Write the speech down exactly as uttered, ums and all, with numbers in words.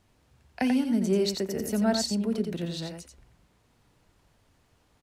А я надеюсь, что тетя Марш не будет брюзжать.